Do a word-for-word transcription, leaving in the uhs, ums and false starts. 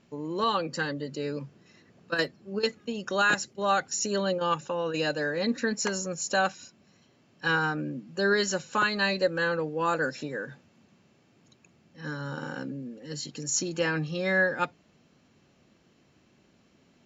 a long time to do. But with the glass block sealing off all the other entrances and stuff, um, there is a finite amount of water here. Um, as you can see down here, up